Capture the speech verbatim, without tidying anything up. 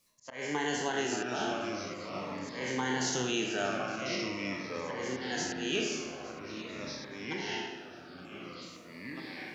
Size minus one is uh, size minus two is uh, size minus three is